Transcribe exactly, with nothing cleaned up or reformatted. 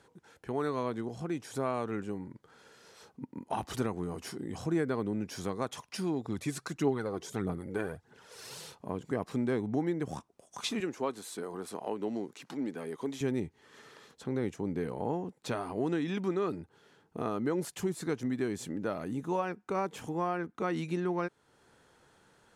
병원에 가가지고 허리 주사를 좀 아프더라고요. 주, 허리에다가 놓는 주사가 척추 그 디스크 쪽에다가 주사를 놨는데 어, 꽤 아픈데 몸인데 확, 확실히 좀 좋아졌어요. 그래서 어, 너무 기쁩니다. 예, 컨디션이 상당히 좋은데요. 자, 오늘 일 부는 어, 명수 초이스가 준비되어 있습니다. 이거 할까 저거 할까 이기려고 할